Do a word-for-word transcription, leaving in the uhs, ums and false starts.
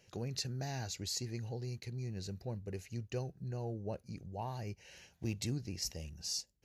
Going to Mass, receiving Holy Communion is important, but if you don't know what you, why we do these things,